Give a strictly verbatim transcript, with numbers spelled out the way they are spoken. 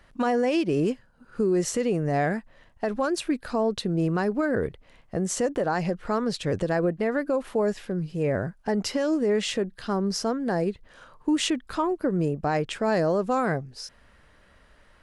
My lady, who is sitting there, at once recalled to me my word, and said that I had promised her that I would never go forth from here until there should come some knight who should conquer me by trial of arms.